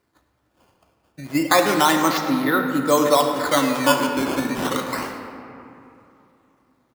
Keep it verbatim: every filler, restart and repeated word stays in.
The other nine months of the year, he goes off to some motivation.